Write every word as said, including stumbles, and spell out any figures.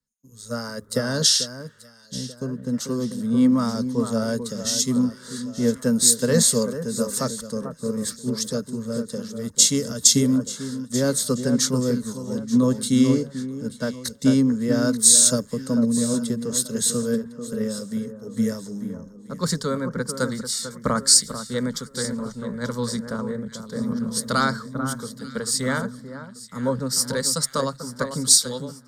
záťaž, ktorú ten človek vníma ako záťaž. Čím je ten stresor, teda faktor, ktorý spúšťa tú záťaž väčší a čím viac to ten človek hodnotí, tak tým viac sa potom u neho tieto stresové prejavy objavujú. Ako si to vieme predstaviť v praxi? Vieme, čo to je možno nervozita, vieme, čo to je možno strach, úzkosť, depresia a možno stres sa stal ako takým slovom